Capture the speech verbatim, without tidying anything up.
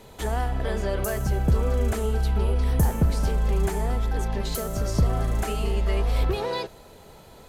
Разорвать эту нить мне, отпустить, принять, распрощаться с обидой.